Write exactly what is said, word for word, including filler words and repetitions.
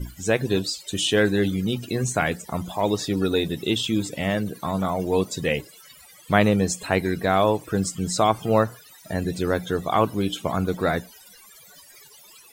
executives to share their unique insights on policy-related issues and on our world today. My name is Tiger Gao, Princeton sophomore, and the Director of Outreach for undergrad.